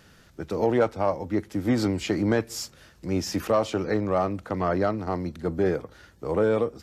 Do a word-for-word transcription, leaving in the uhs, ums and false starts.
בתיאוריית האובייקטיביזם שאימץ מספרה של איין ראנד, כמעיין המתגבר, לעורר